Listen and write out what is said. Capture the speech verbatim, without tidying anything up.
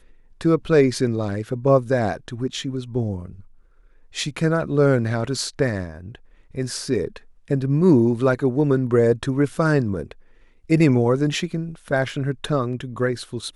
to a place in life above that to which she was born. She cannot learn how to stand and sit and move like a woman bred to refinement, any more than she can fashion her tongue to graceful speech.